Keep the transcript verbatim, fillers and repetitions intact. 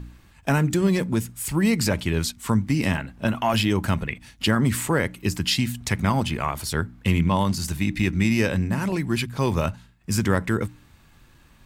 And I'm doing it with three executives from B N, an Agio company. Jeremy Frick is the Chief Technology Officer, Amy Mullins is the V P of Media, and Natalie Rizhikova is the Director of